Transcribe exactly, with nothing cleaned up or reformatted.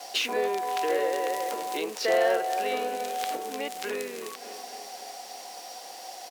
schmückte ihn zärtlich mit Blüten.